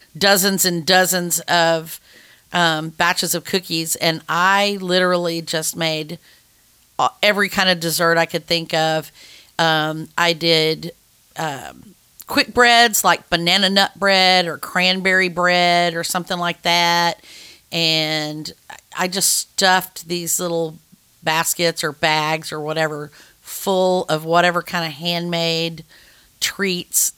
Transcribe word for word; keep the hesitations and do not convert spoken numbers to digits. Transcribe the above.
dozens and dozens of um, batches of cookies, and I literally just made every kind of dessert I could think of. Um, I did um, quick breads like banana nut bread or cranberry bread or something like that. And I just stuffed these little baskets or bags or whatever full of whatever kind of handmade treats